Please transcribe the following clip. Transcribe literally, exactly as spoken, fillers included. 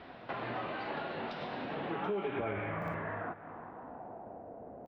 Recorded by